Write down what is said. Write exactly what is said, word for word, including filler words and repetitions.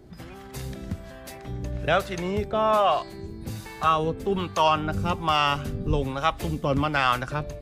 แล้วทีนี้ก็เอาตุ้มตอนนะครับมาลงนะครับตุ้มตอนมะนาวนะครับ